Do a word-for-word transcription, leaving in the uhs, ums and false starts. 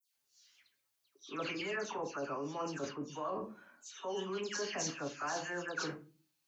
La primera Copa del Món de futbol fou l'única sense fases de